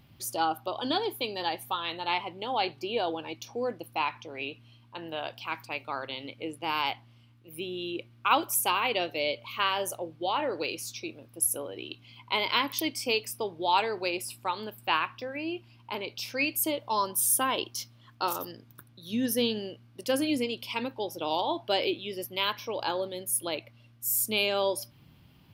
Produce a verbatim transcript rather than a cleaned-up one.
stuff. But another thing that I find that I had no idea when I toured the factory and the cacti garden is that the outside of it has a water waste treatment facility, and it actually takes the water waste from the factory and it treats it on site um, using, it doesn't use any chemicals at all, but it uses natural elements like snails,